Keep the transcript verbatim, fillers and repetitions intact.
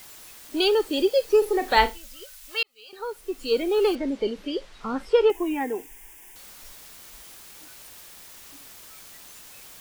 నేను తిరిగి చేసిన ప్యాకేజీ మీ వేర్ హౌస్ కి చేరనే లేదని తెలిసి ఆశ్చర్యపోయాను.